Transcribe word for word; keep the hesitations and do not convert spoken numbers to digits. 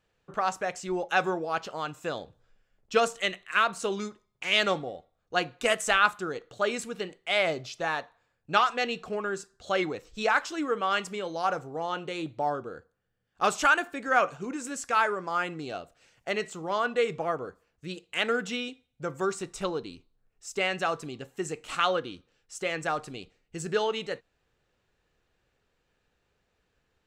prospects you will ever watch on film. Just an absolute animal. Like, gets after it, plays with an edge that not many corners play with. He actually reminds me a lot of Rondé Barber. I was trying to figure out, who does this guy remind me of? And it's Rondé Barber. The energy, the versatility stands out to me. The physicality stands out to me. His ability to